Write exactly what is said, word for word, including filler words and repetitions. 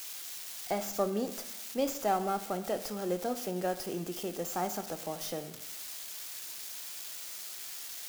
As for meat, Miss Thelma pointed to her little finger to indicate the size of the portion.